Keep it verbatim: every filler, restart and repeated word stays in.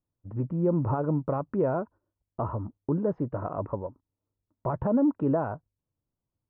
द्वितीयं भागं प्राप्य अहम् उल्लसितः अभवम्। पठनं किल